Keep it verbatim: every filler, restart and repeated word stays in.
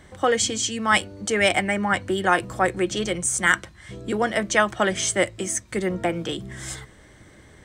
polishes you might do it and they might be like quite rigid and snap. You want a gel polish that is good and bendy.